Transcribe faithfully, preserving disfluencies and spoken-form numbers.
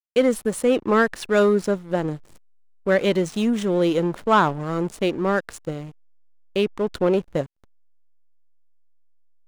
It is the Saint Mark's Rose of Venice, where it is usually in flower on Saint Mark's Day, April twenty-fifth.